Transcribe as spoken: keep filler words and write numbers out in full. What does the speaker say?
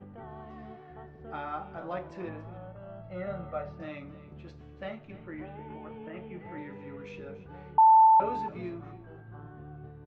Uh, I'd like to end by saying just thank you for your support. Thank you for your viewership. Those of you